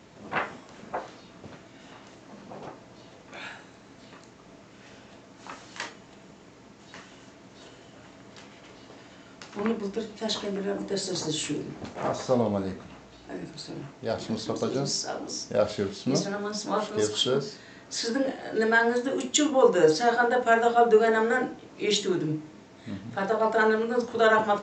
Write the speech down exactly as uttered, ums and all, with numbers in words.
Bunu buldur, Taşkent'den ötesiniz şuyum. Assalamu alaikum. Aleykümselam. Yaxşımız hocam? Sağ olasın. Yaxşıyapsınız? Yaxşıyapsınız. Sizin nimenizde üç yıl oldu. Sayxanda Pardaqal dögenemden eşitiyordum. Pardaqal tanrımdan Xudo rahmat